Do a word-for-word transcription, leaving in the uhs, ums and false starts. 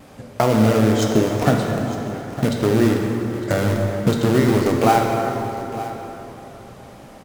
elementary school principal, Mister Reed, and Mister Reed was a black